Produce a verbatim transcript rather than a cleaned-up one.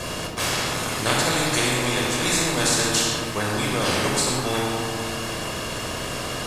Natalie gave me a pleasing message when we were in Luxembourg.